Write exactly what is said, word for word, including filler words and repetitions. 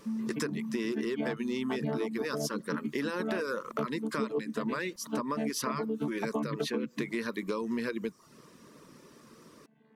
එතන ඒ පැමිණීමේ ලේඛනය අත්සන් කරන්න. ඊළඟට අනිත් කාරණේ තමයි තමන්ගේ සාක්කුවේ නැත්නම් ෂර්ට් එකේ හරි ගවුමේ හරි